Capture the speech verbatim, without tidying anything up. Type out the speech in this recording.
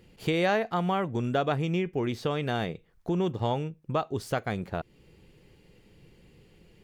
সেয়াই আমাৰ গুণ্ডাবাহিনীৰ পৰিচয় নাই কোনো ঢং বা উচ্চাকাঙ্খা